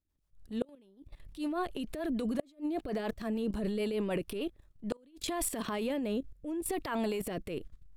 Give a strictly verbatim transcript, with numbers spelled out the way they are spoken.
लोणी किंवा इतर दुग्धजन्य पदार्थांनी भरलेले मडके दोरीच्या सहाय्याने उंच टांगले जाते.